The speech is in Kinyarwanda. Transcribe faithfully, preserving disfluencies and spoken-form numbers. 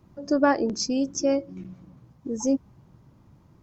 tuba incike z'intambara